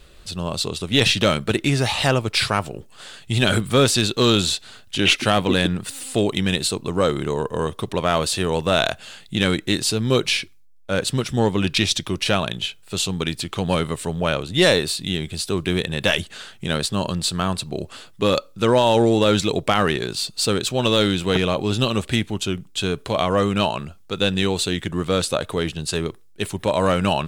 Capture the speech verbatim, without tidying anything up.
and all that sort of stuff. Yes, you don't, but it is a hell of a travel, you know, versus us just traveling forty minutes up the road or, or a couple of hours here or there. You know, it's a much uh, it's much more of a logistical challenge for somebody to come over from Wales. Yeah, it's, you know, you can still do it in a day. You know, it's not unsurmountable, but there are all those little barriers. So it's one of those where you're like, well, there's not enough people to to put our own on, but then they also, you could reverse that equation and say, but if we put our own on,